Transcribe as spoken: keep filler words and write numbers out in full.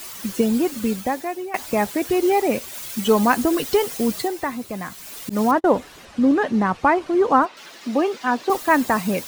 ᱡᱮᱜᱮᱫ ᱵᱤᱨᱫᱟᱹᱜᱟᱲ ᱨᱮᱭᱟᱜ ᱠᱮᱯᱷᱮᱴᱮᱨᱤᱭᱟ ᱨᱮ ᱡᱚᱢᱟᱜ ᱫᱚ ᱢᱤᱫᱴᱟᱝ ᱩᱪᱷᱟᱹᱱ ᱛᱟᱦᱮᱸ ᱠᱟᱱᱟ ᱾ ᱱᱚᱶᱟ ᱫᱚ ᱱᱩᱱᱟᱹᱜ ᱱᱟᱯᱟᱭ ᱦᱩᱭᱩᱜᱼᱟ ᱵᱟᱹᱧ ᱟᱸᱥᱚᱜ ᱠᱟᱱ ᱛᱟᱦᱮᱸᱫ ᱾